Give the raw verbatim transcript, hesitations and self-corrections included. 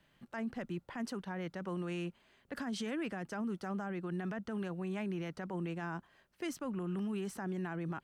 တိုင်းဖက်ပြီးဖမ်းချုပ်ထားတဲ့ဓာတ်ပုံတွေတခါရဲတွေကចောင်းသူចောင်းသားတွေကိုနံပါတ်တုံးနဲ့ဝင်ရိုက်နေတဲ့ဓာတ်ပုံတွေက Facebook လိုလူမှုရေးစာမျက်နှာတွေမှာ